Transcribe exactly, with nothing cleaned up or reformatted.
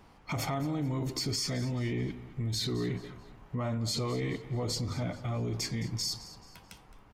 Her family moved to Saint Louis, Missouri when Zoe was in her early teens.